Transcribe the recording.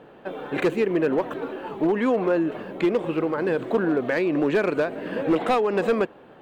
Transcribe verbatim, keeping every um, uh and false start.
الكثير من الوقت، واليوم كي نخزروا معناها بكل بعين مجردة نلقاو أن ثم